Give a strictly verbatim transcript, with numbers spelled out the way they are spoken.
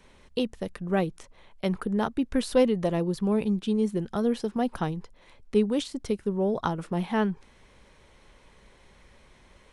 ape that could write, and could not be persuaded that I was more ingenious than others of my kind, they wished to take the roll out of my hand.